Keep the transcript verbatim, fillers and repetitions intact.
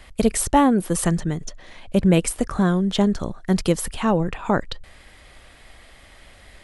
It expands the sentiment. It makes the clown gentle and gives the coward heart.